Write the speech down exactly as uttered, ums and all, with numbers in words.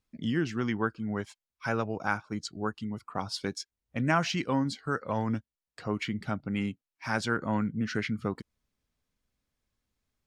years really working with high-level athletes, working with CrossFit. And now she owns her own coaching company, has her own nutrition focus.